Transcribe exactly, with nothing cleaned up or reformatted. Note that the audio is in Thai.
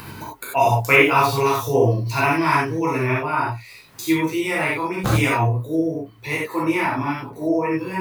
ออกไปเอาโทรโข่งพนักงานพูดเลยนะว่าคิวที่อะไรก็ไม่เกี่ยวกูเพชรคนเนี้ยมากูเป็นเพื่อน